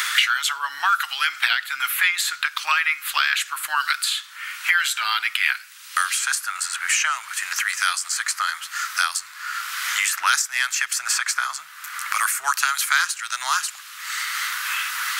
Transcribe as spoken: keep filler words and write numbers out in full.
pressure has a remarkable impact in the face of declining flash performance. Here's Don again. Our systems, as we've shown, between the three thousand and six thousand, use less NAND chips than the six thousand, but are four times faster than the last one.